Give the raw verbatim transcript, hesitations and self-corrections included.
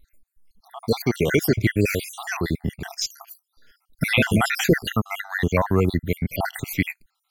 Okay, I could give that three minutes. And my short-term memory has already been atrophied